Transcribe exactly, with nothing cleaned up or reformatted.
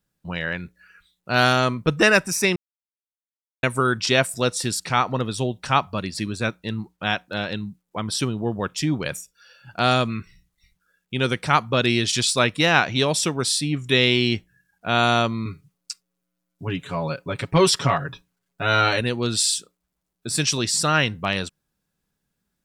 wearing. Um, but then at the same time, whenever Jeff lets his cop, one of his old cop buddies, he was at in at uh, in I'm assuming World War Two with, um, you know, the cop buddy is just like, yeah, he also received a um, what do you call it, like a postcard, uh, and it was essentially signed by his.